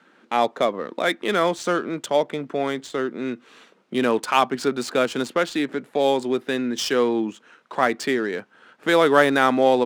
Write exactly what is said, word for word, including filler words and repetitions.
I'll cover. Like, you know, certain talking points, certain, you know, topics of discussion, especially if it falls within the show's criteria. I feel like right now I'm all